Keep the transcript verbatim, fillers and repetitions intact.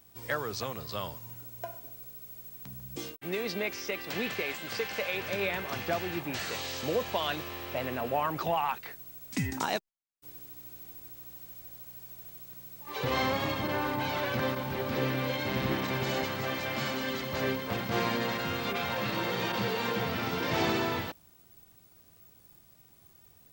Arizona's own. Newsmix six weekdays from six to eight A M on W B six. More fun than an alarm clock. I